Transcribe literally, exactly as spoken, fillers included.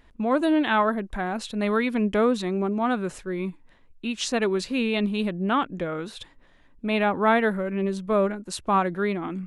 More than an hour had passed, and they were even dozing when one of the three, each said it was he and he had not dozed, made out Riderhood in his boat at the spot agreed on.